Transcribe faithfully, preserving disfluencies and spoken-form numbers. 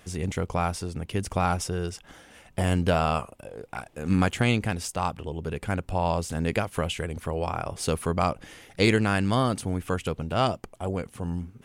the intro classes and the kids classes. And uh, I, my training kind of stopped a little bit. It kind of paused, and it got frustrating for a while. So for about eight or nine months when we first opened up, I went from